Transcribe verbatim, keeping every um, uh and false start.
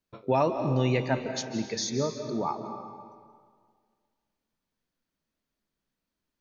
la qual no hi ha cap explicació actual.